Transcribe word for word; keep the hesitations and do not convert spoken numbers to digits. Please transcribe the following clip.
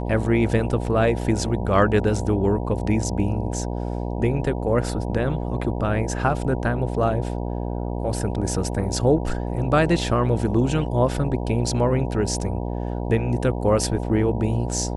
Every event of life is regarded as the work of these beings. The intercourse with them occupies half the time of life, constantly sustains hope, and by the charm of illusion often becomes more interesting than intercourse with real beings.